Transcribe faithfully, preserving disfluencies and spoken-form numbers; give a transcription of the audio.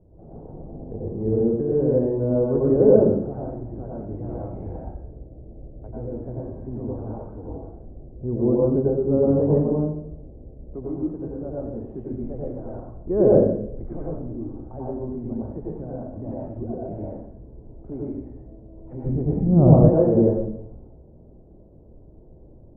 Thank you, and uh, we're good. Your word says this is our second one? The root of the substance should be taken out. Good. Because of you, I will see my sister and nephew again. Please. Oh, thank you.